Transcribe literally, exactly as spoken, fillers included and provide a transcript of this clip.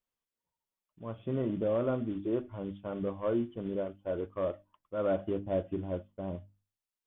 ماشین ایده‌آلم ویژهی پنجشنبه‌هایی که میرم سر کار و بقیه تعطیل هستن.